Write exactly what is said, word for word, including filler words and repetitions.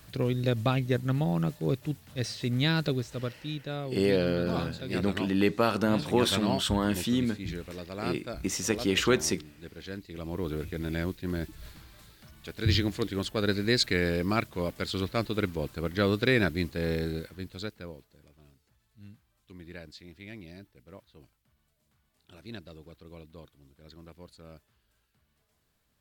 il Bayern Monaco, è, tout, è segnata questa partita et, euh, et donc no. les parts d'impro sont, sont infimes et, et c'est ça qui est chouette, c'est le precedenti clamorose perché nelle ultime cioè tredici confronti con squadre tedesche Marco ha perso soltanto tre volte, ha pareggiato tre, ne ha vinte ha vinto sette volte l'Atalanta. Mm. Tu mi direi non significa niente, però insomma alla fine ha dato quattro gol a Dortmund che è la seconda forza